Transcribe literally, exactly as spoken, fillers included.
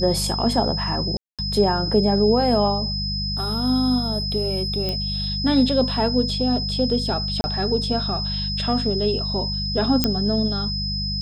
的小小的排骨，这样更加入味哦。啊，对对，那你这个排骨切切的小小排骨切好，焯水了以后，然后怎么弄呢？